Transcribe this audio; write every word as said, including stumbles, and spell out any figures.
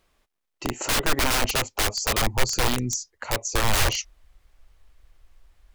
Die Völkergemeinschaft darf Saddam Husseins Katze Marsch